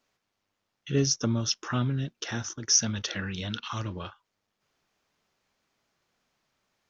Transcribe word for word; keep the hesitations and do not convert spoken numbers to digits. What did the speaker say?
It is the most prominent Catholic cemetery in Ottawa.